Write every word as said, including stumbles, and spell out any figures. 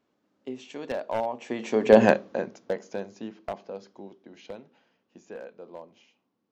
It's true that all three children had an extensive after school tuition, he said at the launch.